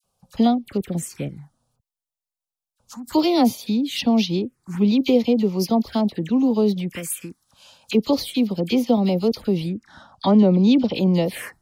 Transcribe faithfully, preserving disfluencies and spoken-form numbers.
plein potentiel. Vous pourrez ainsi changer, vous libérer de vos empreintes douloureuses du passé et poursuivre désormais votre vie en homme libre et neuf